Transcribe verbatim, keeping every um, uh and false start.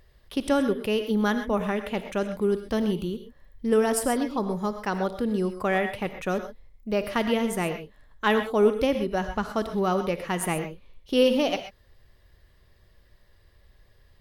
শিক্ষিত লোকে ইমান পঢ়াৰ ক্ষেত্ৰত গুৰুত্ব নিদি লৰা ছোৱালীসমূহক কামতো নিয়োগ কৰাৰ ক্ষেত্ৰত দেখা দিয়া যায় আৰু সৰুতে বিবাহপাশত হোৱাও দেখা যায় সেয়েহে